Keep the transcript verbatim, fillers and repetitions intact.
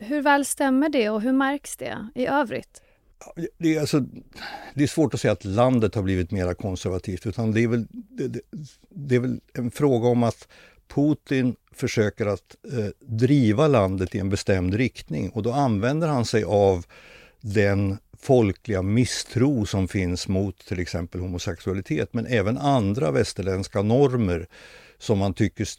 hur väl stämmer det och hur märks det i övrigt? Det är, alltså, det är svårt att säga att landet har blivit mer konservativt, utan det är väl, det, det är väl en fråga om att Putin försöker att eh, driva landet i en bestämd riktning, och då använder han sig av den folkliga misstro som finns mot till exempel homosexualitet, men även andra västerländska normer som man tycker